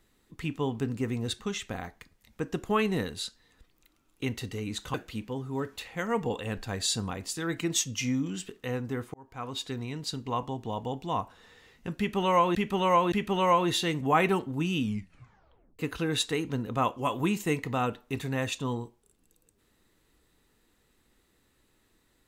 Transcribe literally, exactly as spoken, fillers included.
people have been giving us pushback. But the point is, in today's people who are terrible anti-Semites, they're against Jews and therefore Palestinians and blah, blah, blah, blah, blah. And people are always, people are always, people are always saying, why don't we make a clear statement about what we think about international